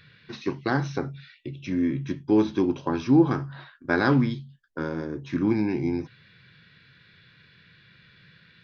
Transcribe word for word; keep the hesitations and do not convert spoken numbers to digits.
sur place et que tu, tu te poses deux ou trois jours, ben là, oui, euh, tu loues une, une